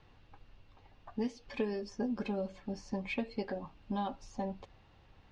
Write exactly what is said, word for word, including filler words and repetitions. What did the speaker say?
This proves that growth was centrifugal, not centripetal.